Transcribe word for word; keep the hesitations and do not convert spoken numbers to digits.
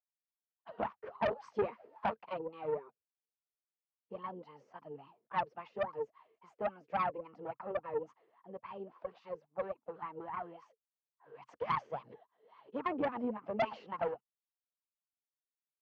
Oh shit, fucking no. He lunges suddenly, grabs my shoulders, his thumbs driving into my collarbones, and the pain flashes right behind my eyes. Oh, it's Kasim. You've been given him information about...